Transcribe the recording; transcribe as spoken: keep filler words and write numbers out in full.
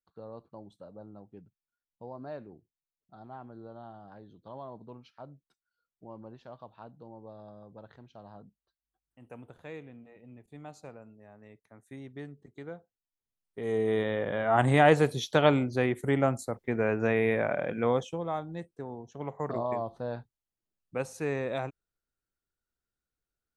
اختياراتنا ومستقبلنا وكده. هو ماله، انا اعمل اللي انا عايزه طالما انا ما بضرش حد وماليش علاقه بحد وما ب- برخمش على حد. انت متخيل ان ان في مثلا، يعني كان في بنت كده، إيه، يعني هي عايزه تشتغل زي فريلانسر كده، زي اللي هو شغل على النت وشغل حر وكده. اه فاهم. بس اهلها